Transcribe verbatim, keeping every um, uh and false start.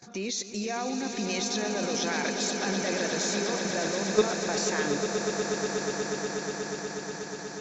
pis hi ha una finestra de dos arcs en degradació de doble vessant.